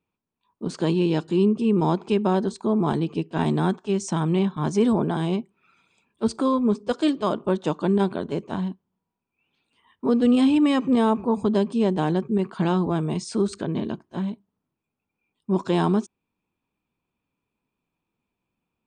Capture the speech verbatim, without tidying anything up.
اس کا یہ یقین کہ موت کے بعد اس کو مالک کائنات کے سامنے حاضر ہونا ہے، اس کو مستقل طور پر چوکنا کر دیتا ہے۔ وہ دنیا ہی میں اپنے آپ کو خدا کی عدالت میں کھڑا ہوا محسوس کرنے لگتا ہے۔ وہ قیامت